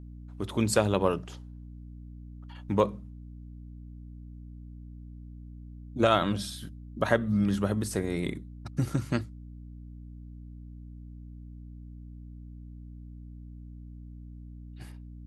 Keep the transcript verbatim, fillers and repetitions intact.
وتكون سهلة برضو. ب... لا، مش بحب مش بحب السجاير.